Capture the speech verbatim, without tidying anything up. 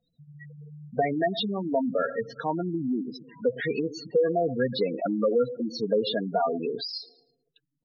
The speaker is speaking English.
Dimensional lumber is commonly used but creates thermal bridging and lowers insulation values.